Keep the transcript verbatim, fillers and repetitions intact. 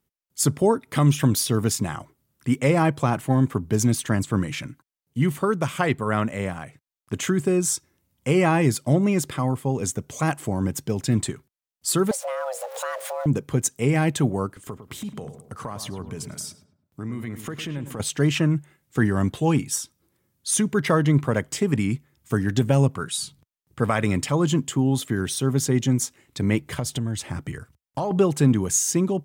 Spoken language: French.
Support comes from ServiceNow, the A I platform for business transformation. You've heard the hype around A I. The truth is, A I is only as powerful as the platform it's built into. ServiceNow is the platform that puts A I to work for people across your business, removing friction and frustration for your employees, supercharging productivity for your developers, providing intelligent tools for your service agents to make customers happier. All built into a single